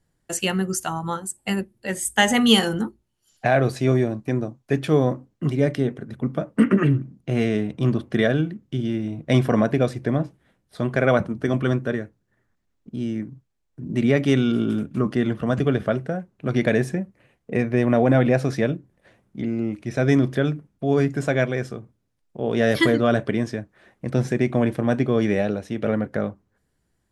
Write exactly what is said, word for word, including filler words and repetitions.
hacía me gustaba más. Eh, está ese miedo, ¿no? Claro, sí, obvio, entiendo. De hecho, diría que, per- disculpa, eh, industrial y, e informática o sistemas son carreras bastante complementarias. Y diría que el- lo que al informático le falta, lo que carece, es de una buena habilidad social. Y el- quizás de industrial pudiste sacarle eso, o ya después de toda la experiencia. Entonces sería como el informático ideal, así, para el mercado.